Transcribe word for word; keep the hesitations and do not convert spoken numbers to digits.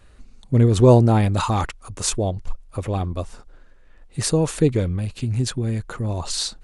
When he was well nigh in the heart of the swamp of Lambeth, he saw a figure making his way across.